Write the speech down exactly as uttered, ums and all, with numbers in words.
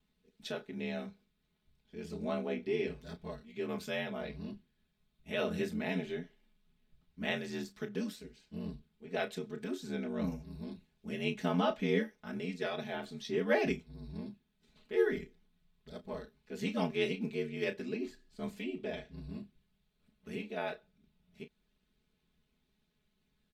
Chuck and them, it's a one-way deal. That part. You get what I'm saying? Like, mm-hmm. hell, his manager manages producers. Mm. We got two producers in the room. Mm-hmm. When he come up here, I need y'all to have some shit ready. Mm-hmm. Period. That part. Because he gonna get, he can give you at the least some feedback. Mm-hmm. But he got, he,